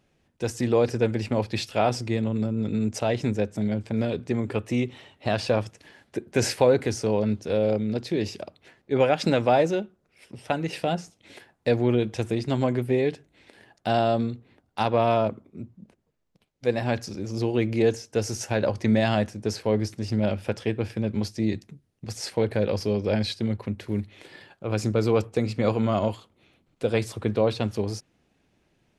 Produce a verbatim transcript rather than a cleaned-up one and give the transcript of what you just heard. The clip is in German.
dass die Leute dann wirklich mal auf die Straße gehen und ein, ein Zeichen setzen für eine Demokratie, Herrschaft d- des Volkes so. Und ähm, natürlich, überraschenderweise fand ich fast, er wurde tatsächlich nochmal gewählt. Ähm, aber wenn er halt so, so regiert, dass es halt auch die Mehrheit des Volkes nicht mehr vertretbar findet, muss die, muss das Volk halt auch so seine Stimme kundtun. Aber weiß nicht, bei sowas denke ich mir auch immer auch der Rechtsruck in Deutschland so.